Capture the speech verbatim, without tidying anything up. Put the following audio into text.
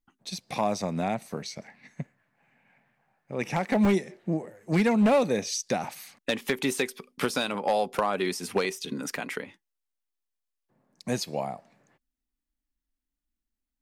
Just pause on that for a sec. Like, how come we we don't know this stuff? And fifty-six percent of all produce is wasted in this country. It's wild.